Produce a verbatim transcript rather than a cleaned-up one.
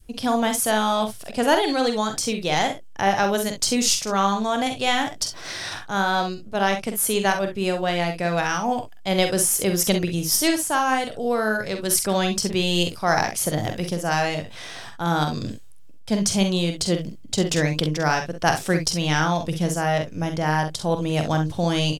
kill myself, because I didn't really want to yet. I, I wasn't too strong on it yet, um, but I could see that would be a way I go out, and it was it was going to be suicide, or it was going to be a car accident, because I um, continued to to drink and drive, but that freaked me out, because I my dad told me at one point